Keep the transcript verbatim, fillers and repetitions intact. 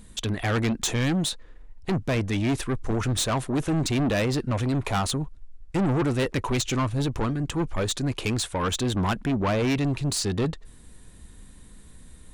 in arrogant terms, and bade the youth report himself within ten days at Nottingham Castle, in order that the question of his appointment to a post in the King's Foresters might be weighed and considered.